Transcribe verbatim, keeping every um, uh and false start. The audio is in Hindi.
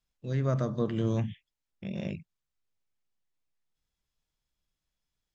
वही बात आप बोल रहे हो। अ,